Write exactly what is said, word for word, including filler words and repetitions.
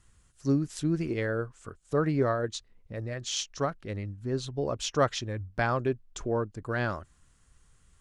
flew through the air for thirty yards and then struck an invisible obstruction and bounded toward the ground.